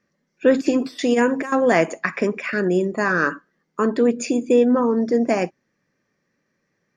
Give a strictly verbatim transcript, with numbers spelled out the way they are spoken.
Rwyt ti'n trio'n galed ac yn canu'n dda, ond dwyt ti ddim ond yn ddeg.